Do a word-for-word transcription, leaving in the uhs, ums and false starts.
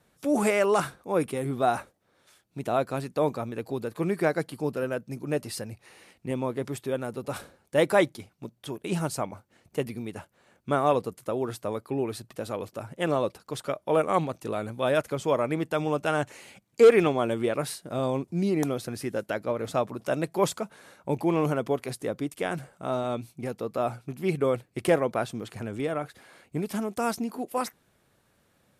puheella oikein hyvää. Mitä aikaa sitten onkaan, mitä kuuntelet. Kun nykyään kaikki kuuntelee näitä niin kuin netissä, niin, niin en mä oikein pysty enää, tota, tai ei kaikki, mutta ihan sama. Tiedätkö mitä? Mä en aloita tätä uudestaan, vaikka luulisin, että pitäisi aloittaa. En aloita, koska olen ammattilainen, vaan jatkan suoraan. Nimittäin mulla on tänään erinomainen vieras. Äh, on niin innoissani siitä, että tämä kaveri on saapunut tänne, koska on kuunnellut hänen podcastia pitkään. Äh, ja tota, nyt vihdoin, ja kerran päässyt myöskin hänen vieraaksi. Ja nyt hän on taas niinku vasta